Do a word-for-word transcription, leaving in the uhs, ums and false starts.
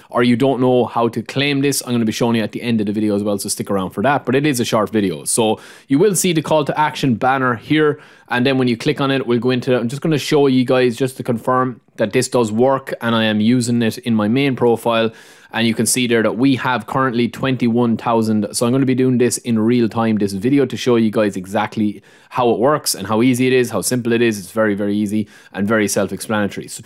or you don't know how to claim this, I'm going to be showing you at the end of the video as well, so stick around for that. But it is a short video. So you will see the call to action banner here, and then when you click on it, we'll go into it. I'm just going to show you guys just to confirm that this does work, and I am using it in my main profile. And you can see there that we have currently twenty-one thousand. So I'm going to be doing this in real time, this video, to show you guys exactly how it works and how easy it is, how simple it is. It's very, very easy and very self-explanatory. So